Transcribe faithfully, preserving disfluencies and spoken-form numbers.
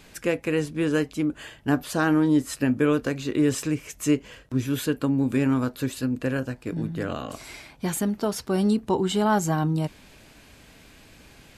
V kresbě zatím napsáno nic nebylo, takže jestli chci, můžu se tomu věnovat, což jsem teda taky udělala. Já jsem to spojení použila záměr.